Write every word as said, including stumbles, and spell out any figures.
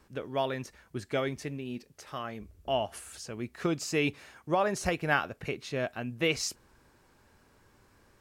that Rollins was going to need time off. So we could see Rollins taken out of the picture, and this